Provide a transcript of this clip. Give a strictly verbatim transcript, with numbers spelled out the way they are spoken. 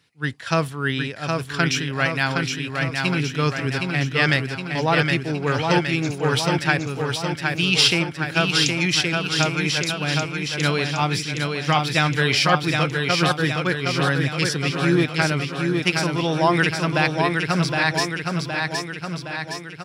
recovery, recovery of the country right now as we right continue now, to go right through the pandemic. Through the a lot of people were hoping for some type of or some type V-shaped recovery, U-shaped recovery. That's when you know it obviously you know it drops down very sharply, but recovers very quickly. Or in the case of the U, it kind of takes a little longer to come back. Longer to come back. Longer to come back. Longer to come back.